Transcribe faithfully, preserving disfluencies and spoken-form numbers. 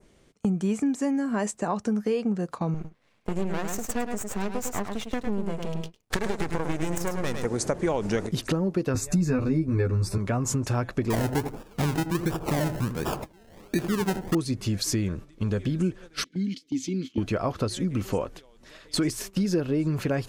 In diesem Sinne heißt er auch den Regen willkommen, der die meiste Zeit des Tages auf die Stadt niederging. Ich glaube, dass dieser Regen, der uns den ganzen Tag begleitet, ein Bibel bekommen will. Wir würden positiv sehen. In der Bibel spielt die Sintflut ja auch das Übel fort. So ist dieser Regen vielleicht